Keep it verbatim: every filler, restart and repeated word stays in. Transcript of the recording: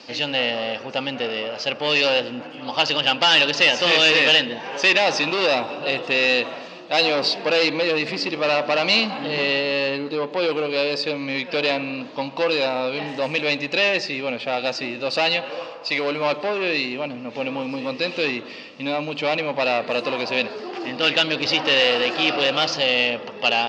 decisión de justamente de hacer podio, de mojarse con champán, lo que sea, todo sí, es sí. diferente. Sí, nada, sin duda. Este, años por ahí medio difíciles para, para mí. Uh-huh. eh, el último podio creo que había sido mi victoria en Concordia en dos mil veintitrés y bueno, ya casi dos años. Así que volvimos al podio y bueno, nos pone muy, muy contentos y, y nos da mucho ánimo para, para todo lo que se viene. En todo el cambio que hiciste de, de equipo y demás, eh, para